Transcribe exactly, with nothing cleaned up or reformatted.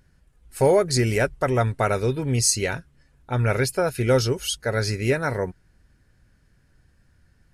Fou exiliat per l'emperador Domicià amb la resta de filòsofs que residien a Roma.